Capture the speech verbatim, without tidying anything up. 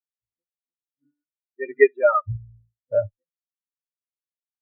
Did a good job. Yeah.